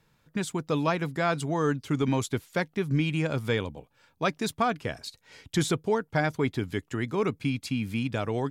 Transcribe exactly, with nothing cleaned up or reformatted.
with the light of God's Word through the most effective media available, like this podcast. To support Pathway to Victory, go to p t v dot org